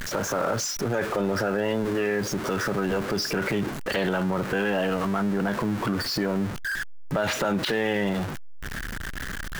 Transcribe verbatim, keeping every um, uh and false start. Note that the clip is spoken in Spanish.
pasadas, o sea, con los Avengers y todo ese rollo, pues creo que la muerte de Iron Man dio una conclusión bastante